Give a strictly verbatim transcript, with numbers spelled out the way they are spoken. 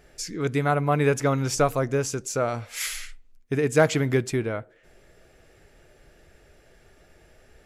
with the amount of money that's going into stuff like this, it's uh, it, it's actually been good too to